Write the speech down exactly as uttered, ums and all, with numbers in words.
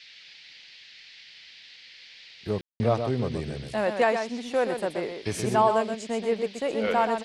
Yok, ben duymadı yine mi? Evet, ya şimdi şöyle tabii, binaların içine girdikçe internet